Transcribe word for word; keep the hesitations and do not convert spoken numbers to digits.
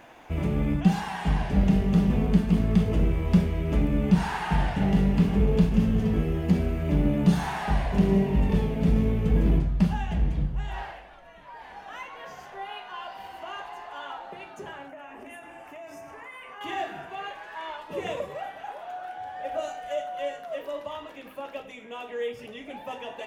Fuck up the inauguration, you can fuck up the